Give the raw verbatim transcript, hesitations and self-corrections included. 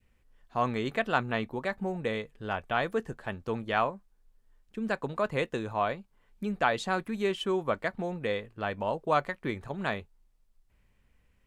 Họ nghĩ cách làm này của các môn đệ là trái với thực hành tôn giáo. Chúng ta cũng có thể tự hỏi, nhưng tại sao Chúa Giêsu và các môn đệ lại bỏ qua các truyền thống này?